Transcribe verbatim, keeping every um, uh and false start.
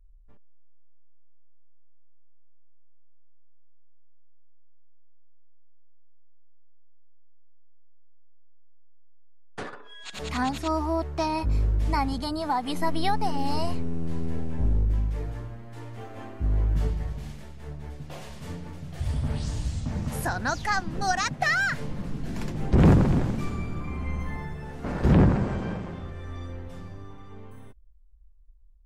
単装法って何気にわびさびよね。その間もらった。